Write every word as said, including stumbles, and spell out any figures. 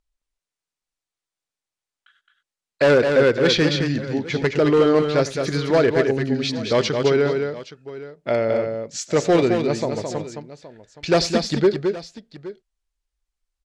Evet, evet ve şey değil, bu köpeklerle oynanan plastik frisbee var ya, pek onun gibi değil. Daha çok böyle, eee, strafor da değil, nasıl anlatsam, plastik gibi